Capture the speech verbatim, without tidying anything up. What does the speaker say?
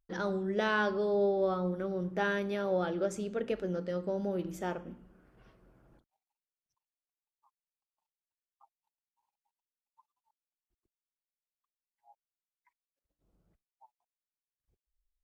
a un lago, a una montaña o algo así, porque pues no tengo cómo movilizarme.